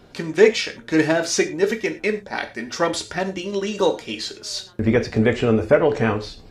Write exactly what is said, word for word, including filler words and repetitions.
conviction could have significant impact in Trump's pending legal cases. If he gets a conviction on the federal counts,